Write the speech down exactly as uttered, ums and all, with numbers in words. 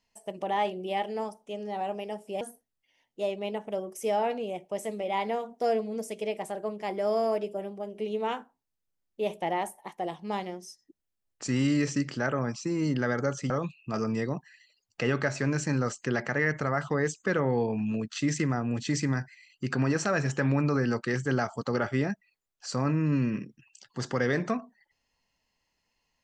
temporada de invierno tienden a haber menos fiestas y hay menos producción y después en verano todo el mundo se quiere casar con calor y con un buen clima y estarás hasta las manos. Sí, sí, claro, sí, la verdad sí, claro, no lo niego, que hay ocasiones en las que la carga de trabajo es, pero muchísima, muchísima. Y como ya sabes, este mundo de lo que es de la fotografía, son, pues por evento.